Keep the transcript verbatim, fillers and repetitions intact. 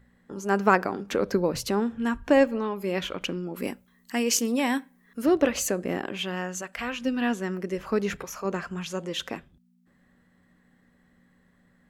z nadwagą czy otyłością, na pewno wiesz, o czym mówię. A jeśli nie, wyobraź sobie, że za każdym razem, gdy wchodzisz po schodach, masz zadyszkę.